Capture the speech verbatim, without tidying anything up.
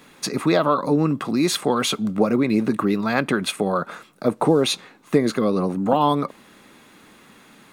If we have our own police force, what do we need the Green Lanterns for? Of course, things go a little wrong.